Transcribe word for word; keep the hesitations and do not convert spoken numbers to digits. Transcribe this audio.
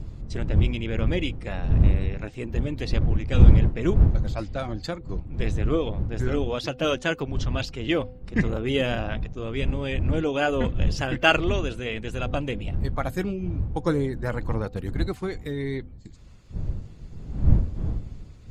sino también en Iberoamérica. Eh, recientemente se ha publicado en el Perú. ¿Ha saltado el charco? Desde luego, desde sí. luego. Ha saltado el charco mucho más que yo, que todavía, que todavía no, he, no he logrado saltarlo desde, desde la pandemia. Eh, para hacer un poco de, de recordatorio, creo que fue... Eh,